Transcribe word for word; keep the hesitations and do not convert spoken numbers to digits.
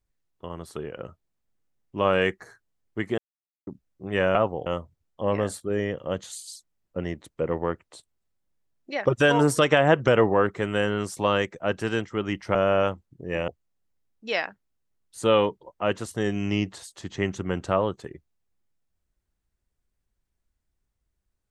Honestly, yeah. Like we can, yeah, travel. Yeah. Honestly, yeah. I just I need better work. Yeah. But then well, it's like I had better work, and then it's like I didn't really try. Yeah. Yeah. So I just need to change the mentality.